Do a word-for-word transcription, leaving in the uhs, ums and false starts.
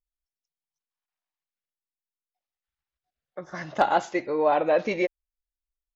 Fantastico, guarda, ti dirò.